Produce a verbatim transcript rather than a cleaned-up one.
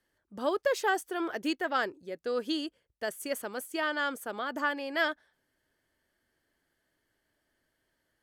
भौतशास्त्रम् अधीतवान् यतो हि तस्य समस्यानां समाधानेन